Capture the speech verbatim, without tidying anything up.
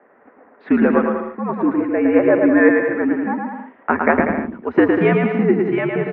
Zulema, ¿cómo surge esta idea? ¿La primera vez que se realiza? Acá, o sea, siempre, siempre